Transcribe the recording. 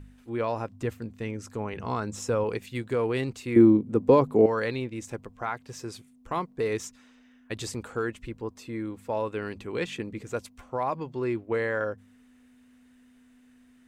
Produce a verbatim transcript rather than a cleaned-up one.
we all have different things going on. So if you go into the book or any of these type of practices prompt-based, I just encourage people to follow their intuition, because that's probably where